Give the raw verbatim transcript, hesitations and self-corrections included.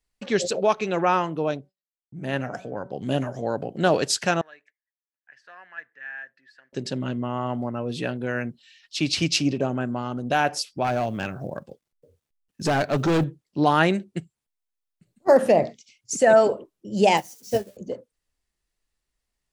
like you're walking around going, men are horrible. Men are horrible. No, it's kind of like, I saw my dad do something to my mom when I was younger, and she, he cheated on my mom. And that's why all men are horrible. Is that a good line? Perfect. So yes. So th-